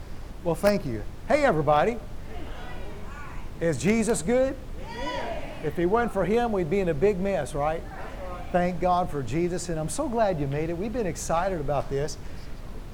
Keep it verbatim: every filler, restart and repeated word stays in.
Well, thank you. Hey, everybody. Is Jesus good? If He wasn't for Him, we'd be in a big mess, right? Thank God for Jesus, and I'm so glad you made it. We've been excited about this.